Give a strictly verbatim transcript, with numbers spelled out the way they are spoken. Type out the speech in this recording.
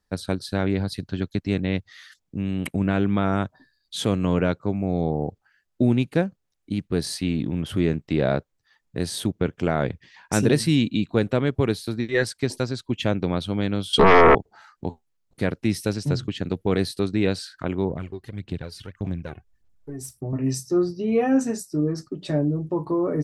la salsa vieja siento yo que tiene mm, un alma sonora como única y pues sí, un- su identidad es súper clave. Andrés, Sí. y, y cuéntame por estos días qué estás escuchando más o menos o, o qué artistas estás Mm, escuchando por estos días, algo, algo que me quieras recomendar. Pues por estos días estuve escuchando un poco,